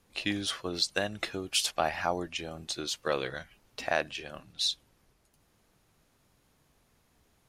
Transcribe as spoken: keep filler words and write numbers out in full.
Hughes was then coached by Howard Jones' brother, Tad Jones.